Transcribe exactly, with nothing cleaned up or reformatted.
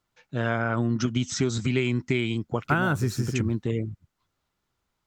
eh, un giudizio svilente in qualche ah, modo, sì, semplicemente... Sì, sì.